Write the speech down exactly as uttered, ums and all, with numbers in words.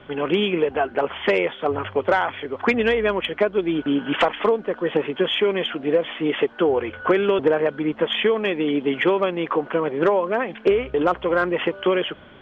minorile, dal, dal sesso al narcotraffico. Quindi noi abbiamo cercato di, di, di far fronte a questa situazione su diversi settori, quello della riabilitazione dei, dei giovani con problema di droga e l'altro grande settore su